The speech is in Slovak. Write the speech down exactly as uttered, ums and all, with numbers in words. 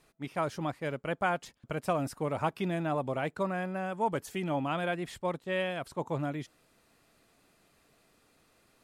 Michael Schumacher, prepáč, predsa len skôr Häkkinen alebo Räikkönen. Vôbec Finov máme radi v športe a v skokoch na lyži?